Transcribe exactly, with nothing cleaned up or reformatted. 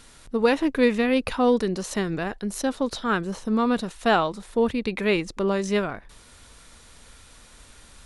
The weather grew very cold in December, and several times the thermometer fell to forty degrees below zero.